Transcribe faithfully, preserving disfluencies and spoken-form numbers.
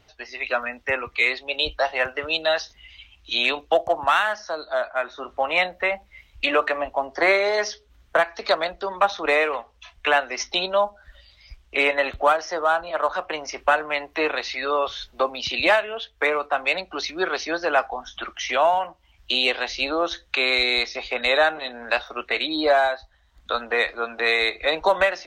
específicamente lo que es Minitas, Real de Minas y un poco más al, al surponiente, y lo que me encontré es prácticamente un basurero clandestino en el cual se van y arroja principalmente residuos domiciliarios, pero también inclusive residuos de la construcción y residuos que se generan en las fruterías, donde, donde en comercio.